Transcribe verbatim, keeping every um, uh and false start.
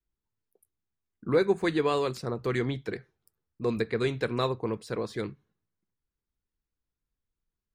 Luego fue llevado al Sanatorio Mitre, donde quedó internado con observación.